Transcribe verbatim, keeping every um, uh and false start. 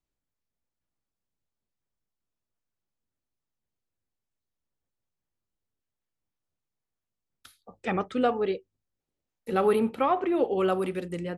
Ok, ma tu lavori, lavori in proprio o lavori per delle